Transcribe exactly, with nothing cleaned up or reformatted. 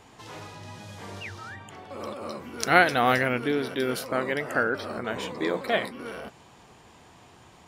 Alright, now all I gotta do is do this without getting hurt, and I should be okay.